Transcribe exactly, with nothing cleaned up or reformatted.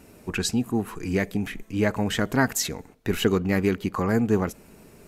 uczestników jakimś, jakąś atrakcją. Pierwszego dnia Wielkiej Kolędy